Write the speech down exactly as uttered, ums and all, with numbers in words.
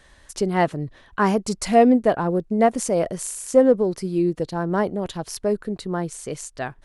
In heaven, I had determined that I would never say a syllable to you that I might not have spoken to my sister.